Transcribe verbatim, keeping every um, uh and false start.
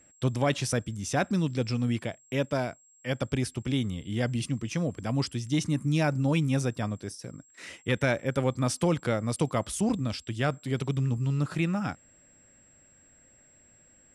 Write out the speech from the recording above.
то два часа пятьдесят минут для Джона Уика — это, это преступление. И я объясню почему. Потому что здесь нет ни одной не затянутой сцены. Это, это вот настолько, настолько абсурдно, что я, я такой думаю, ну, ну нахрена?